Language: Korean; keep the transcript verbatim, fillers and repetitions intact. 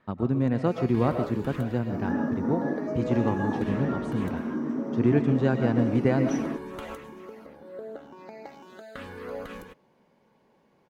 모든 면에서 주류와 비주류가 존재합니다. 그리고 비주류가 없는 주류는 없습니다. 주류를 존재하게 하는 위대한